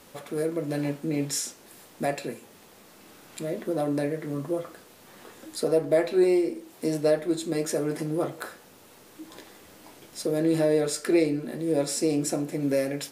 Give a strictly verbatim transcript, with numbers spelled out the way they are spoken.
software, but then it needs battery, right? Without that it won't work. So that battery is that which makes everything work. So when you have your screen and you are seeing something there, it's